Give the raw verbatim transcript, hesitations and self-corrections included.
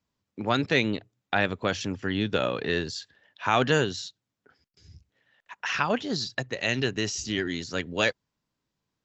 One thing I have a question for you though is how does how does at the end of this series, like what